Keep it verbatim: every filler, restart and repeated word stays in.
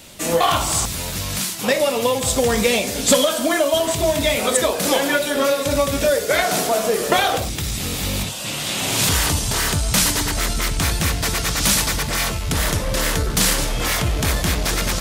They want a low-scoring game. So let's win a low-scoring game. Let's go. Come on. Let's go to three. Brother.